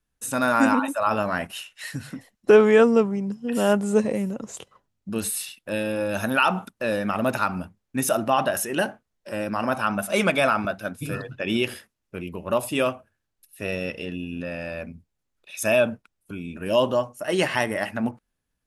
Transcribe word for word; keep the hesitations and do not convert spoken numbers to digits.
بس انا عايز العبها معاكي. طب يلا بينا، انا قاعدة زهقانة اصلا. بصي، آه هنلعب آه معلومات عامة، نسأل بعض أسئلة آه معلومات عامة في أي مجال عامة، في التاريخ، في الجغرافيا، في ال- آه، الحساب، في الرياضة، في أي حاجة احنا ممكن.